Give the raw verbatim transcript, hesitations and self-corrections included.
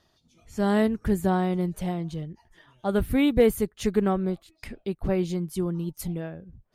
Sine, cosine, and tangent are the three basic trigonometric equations you will need to know.